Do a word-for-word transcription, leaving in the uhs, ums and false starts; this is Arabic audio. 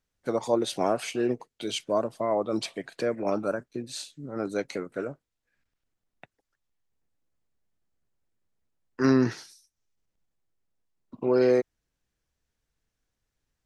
كده خالص، معرفش ليه ما كنتش بعرف اقعد امسك الكتاب واقعد اركز ان انا اذاكر وكده. امم